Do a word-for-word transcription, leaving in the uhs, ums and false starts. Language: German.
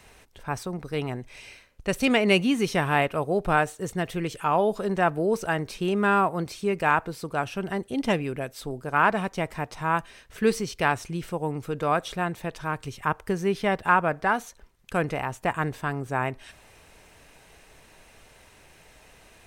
Fassung bringen. Das Thema Energiesicherheit Europas ist natürlich auch in Davos ein Thema und hier gab es sogar schon ein Interview dazu. Gerade hat ja Katar Flüssiggaslieferungen für Deutschland vertraglich abgesichert, aber das könnte erst der Anfang sein.